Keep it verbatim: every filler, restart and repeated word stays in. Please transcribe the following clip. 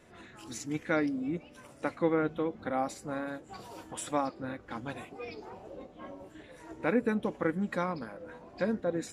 vznikají takovéto krásné posvátné kameny. Tady tento první kámen, ten tady